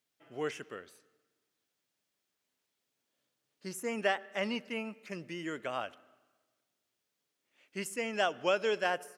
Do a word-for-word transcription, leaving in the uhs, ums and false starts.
worshipers. He's saying that anything can be your God. He's saying that whether that's